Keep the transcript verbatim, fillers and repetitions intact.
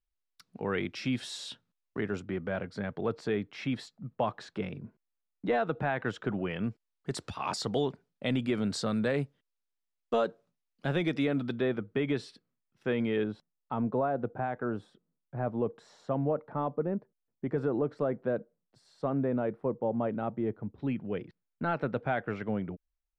or a Chiefs, Raiders would be a bad example. Let's say Chiefs-Bucks game. Yeah, the Packers could win. It's possible any given Sunday. But I think at the end of the day, the biggest thing is I'm glad the Packers have looked somewhat competent because it looks like that Sunday night football might not be a complete waste. Not that the Packers are going to win,